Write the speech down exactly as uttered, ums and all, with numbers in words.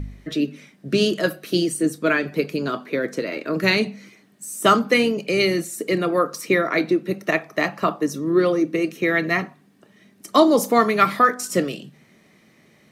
Be of peace is what I'm picking up here today, okay? Something is in the works here. I do pick that, that cup is really big here, and that it's almost forming a heart to me.